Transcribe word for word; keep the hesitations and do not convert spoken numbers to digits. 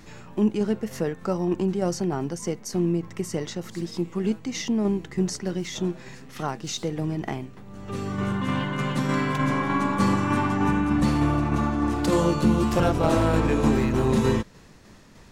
und ihre Bevölkerung in die Auseinandersetzung mit gesellschaftlichen, politischen und künstlerischen Fragestellungen ein. Todo trabalho e